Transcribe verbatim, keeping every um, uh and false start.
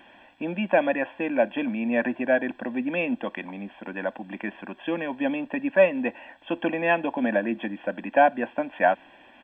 invita Maria Stella Gelmini a ritirare il provvedimento, che il Ministro della Pubblica Istruzione ovviamente difende, sottolineando come la legge di stabilità abbia stanziato